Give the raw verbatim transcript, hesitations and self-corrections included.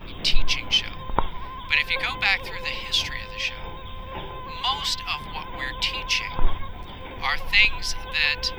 a teaching show. But if you go back through the history of the show, most of what we're teaching are things that